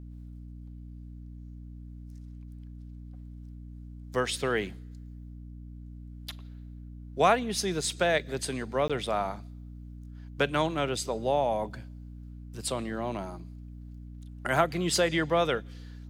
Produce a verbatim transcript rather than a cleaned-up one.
Verse three. Why do you see the speck that's in your brother's eye, but don't notice the log that's on your own eye? Or how can you say to your brother,